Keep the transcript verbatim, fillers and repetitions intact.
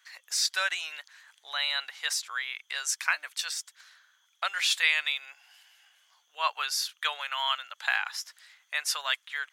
studying land history is kind of just understanding what was going on in the past. And so, like, you're